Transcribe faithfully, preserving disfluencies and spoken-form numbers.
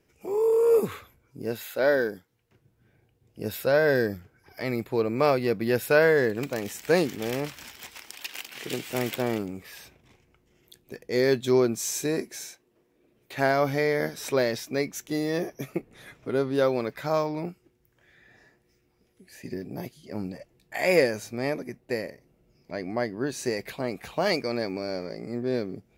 Ooh, yes, sir. Yes, sir. I ain't even pulled them out yet, but yes, sir. Them things stink, man. Look at them thing things. The Air Jordan six. Cow hair slash snake skin. Whatever y'all want to call them. You see that Nike on the ass, man. Look at that. Like Mike Rich said, clank, clank on that mother. You feel me?